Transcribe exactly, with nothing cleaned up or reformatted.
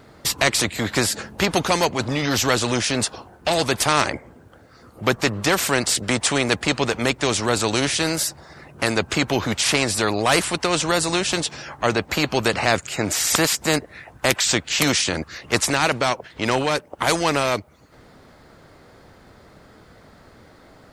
execute, because people come up with New Year's resolutions all the time. But the difference between the people that make those resolutions and the people who change their life with those resolutions are the people that have consistent execution. It's not about, you know what, I want to